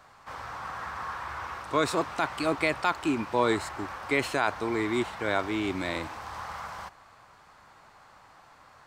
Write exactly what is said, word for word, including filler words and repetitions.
Vois ottaakin oikein takin pois, kun kesä tuli vihdoin ja viimein.